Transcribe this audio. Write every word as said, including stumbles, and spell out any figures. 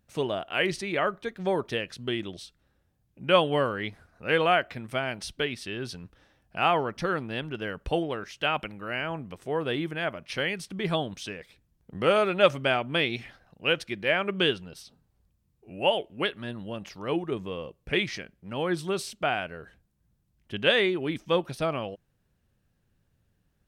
full of icy Arctic vortex beetles. Don't worry, they like confined spaces, and I'll return them to their polar stopping ground before they even have a chance to be homesick. But enough about me. Let's get down to business. Walt Whitman once wrote of a patient, noiseless spider. Today, we focus on a